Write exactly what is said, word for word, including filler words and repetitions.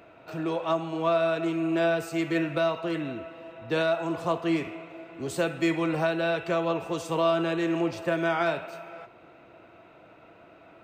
أكل أموال الناس بالباطل داء خطير يسبب الهلاك والخسران للمجتمعات.